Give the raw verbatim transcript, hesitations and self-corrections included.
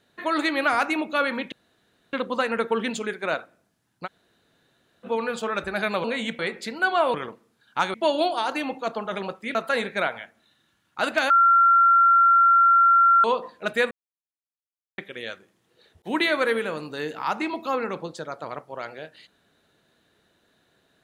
கொள்கை என அதிமுகவை மீட்டெடுப்பு தான் என்னுடைய கொள்கைன்னு சொல்லியிருக்கிறார். ஒன்னு சொல்ற தினகரன் அவங்க இப்ப சின்னமா அவர்களும் ஆக இப்பவும் அதிமுக தொண்டர்கள் மத்தியில் தான் இருக்கிறாங்க. அதுக்காக தேர்தல் கிடையாது. கூடிய விரைவில் வந்து அதிமுகவினுடைய பொதுச் செயலாளர் வரப்போறாங்க.